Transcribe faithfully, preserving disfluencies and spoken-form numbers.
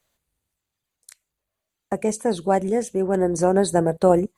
Aquestes guatlles viuen en zones de matoll